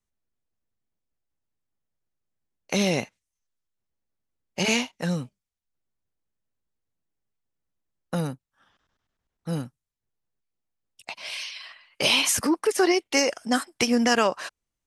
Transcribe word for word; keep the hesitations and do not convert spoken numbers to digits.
ええ、え、うん、うん、うん。えー、すごくそれって、なんて言うんだろう。